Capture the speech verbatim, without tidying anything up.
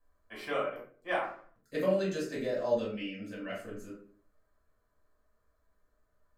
I should. Yeah. If only just to get all the memes and references.